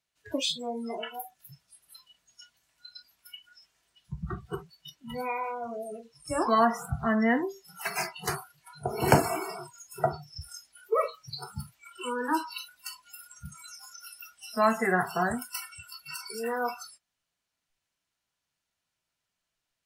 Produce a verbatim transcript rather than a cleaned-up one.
pushing in a little bit. There we go. Sliced onions. Oh, no. Do I do that though? No.